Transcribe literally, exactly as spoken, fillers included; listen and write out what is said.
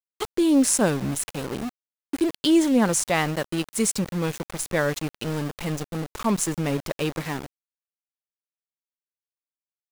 That being so, Miss Cayley, you can easily understand that the existing commercial prosperity of England depends upon the promises made to Abraham.